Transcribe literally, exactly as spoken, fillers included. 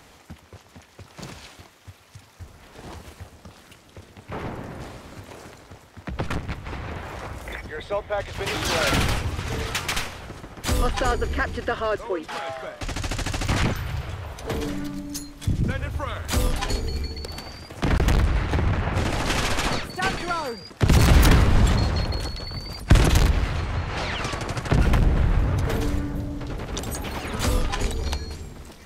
Your assault pack has been destroyed. Hostiles have captured the hard point. Send it front. Stop drone.